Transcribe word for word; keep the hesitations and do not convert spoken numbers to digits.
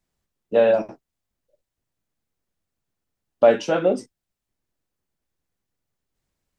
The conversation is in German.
Ja, ja. Bei Travis?